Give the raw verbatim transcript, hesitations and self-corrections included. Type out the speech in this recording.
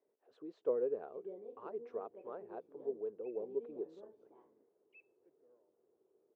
As we started out, I dropped my hat from the window while looking at something.